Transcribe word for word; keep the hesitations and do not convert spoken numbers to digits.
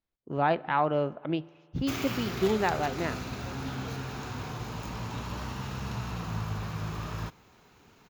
Right out of I mean, he could be doing that right now.